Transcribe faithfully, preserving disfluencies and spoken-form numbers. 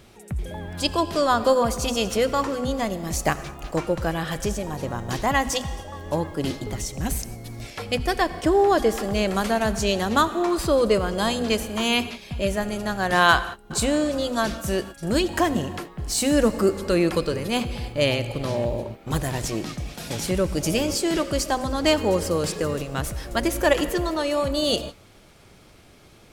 時刻はごごしちじじゅうごふんになりました。ここからはちじまではまだらじお送りいたします。えただ今日はですね、まだらじ生放送ではないんですね。え残念ながらじゅうにがつむいかに収録ということでね、えー、このまだらじ収録事前収録したもので放送しております。まあ、ですからいつものように